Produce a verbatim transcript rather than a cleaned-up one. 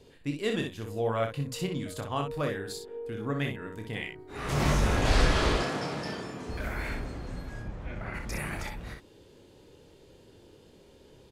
the image of Laura continues to haunt players through the remainder of the game.